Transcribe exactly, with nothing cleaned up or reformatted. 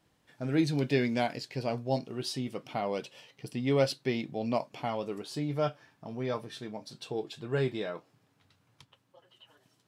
And the reason we're doing that is because I want the receiver powered, because the U S B will not power the receiver, and we obviously want to talk to the radio.